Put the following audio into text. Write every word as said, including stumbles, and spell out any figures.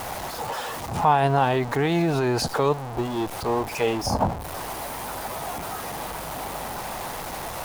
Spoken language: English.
Fine, I agree, this could be a tool case.